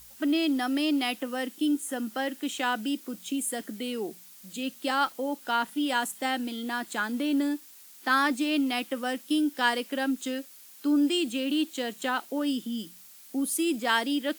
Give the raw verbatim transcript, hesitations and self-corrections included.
अपने नमें नैटवर्किंग संपर्क शा बी पुच्छी सकदे हो जे क्या ओह् काफी आस्तै मिलना चांह्दे न, तां जे नैटवर्किंग कार्यक्रम च तुं'दी जेह्ड़ी चर्चा होई ही उसी जारी रक्खो।